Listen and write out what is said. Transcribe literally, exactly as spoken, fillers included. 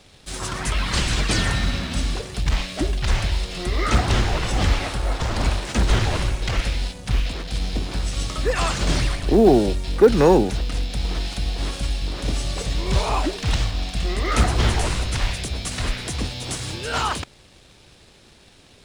Ooh, good move.